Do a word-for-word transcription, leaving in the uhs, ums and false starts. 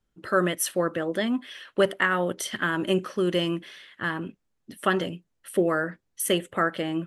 permits for building without um, including um, funding for safe parking